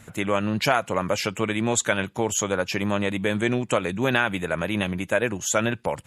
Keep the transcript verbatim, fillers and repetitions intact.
Lo ha annunciato l'ambasciatore di Mosca nel corso della cerimonia di benvenuto alle due navi della Marina Militare russa nel porto